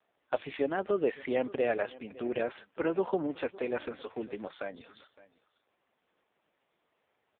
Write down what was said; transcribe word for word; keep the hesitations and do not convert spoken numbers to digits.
Aficionado de siempre a las pinturas, produjo muchas telas en sus últimos años.